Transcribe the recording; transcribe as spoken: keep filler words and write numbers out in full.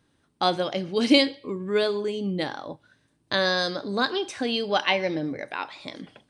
although I wouldn't really know. Um, let me tell you what I remember about him.